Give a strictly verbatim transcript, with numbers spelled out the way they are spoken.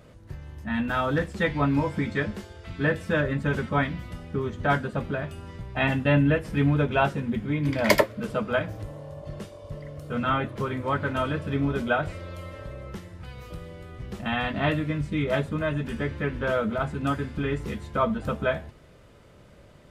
And now let's check one more feature. Let's uh, insert a coin to start the supply, and then let's remove the glass in between uh, the supply. So now it's pouring water. Now let's remove the glass, and as you can see, as soon as it detected the glass is not in place, it stopped the supply.